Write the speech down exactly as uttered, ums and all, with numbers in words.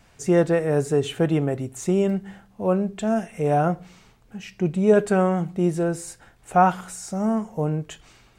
interessierte er sich für die Medizin und er studierte dieses Fachs und